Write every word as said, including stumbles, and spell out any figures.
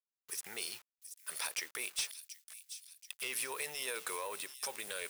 with me and Patrick Beach. If you're in the yoga world, you probably know